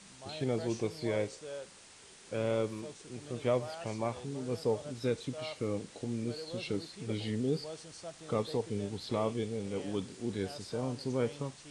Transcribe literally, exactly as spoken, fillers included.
In My China so, dass impression sie was halt that uh, ähm, folks who einen committed Fünfjahresplan blasphemy in machen, was auch Budapest and sehr typisch stuff, für ein but it wasn't kommunistisches repeatable. Regime It ist. wasn't something Gab that es they auch could in then say Jugoslawien, in der U- that UdSSR und so weiter.